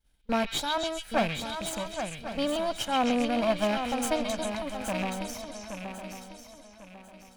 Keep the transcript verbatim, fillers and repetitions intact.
My charming friend, he said, be more charming than ever, consented to compromise.